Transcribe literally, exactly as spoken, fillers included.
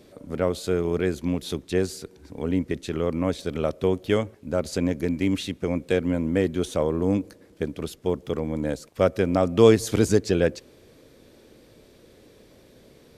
Vreau să urez mult succes olimpicilor noștri la Tokyo, dar să ne gândim și pe un termen mediu sau lung pentru sportul românesc, poate în al doisprezecelea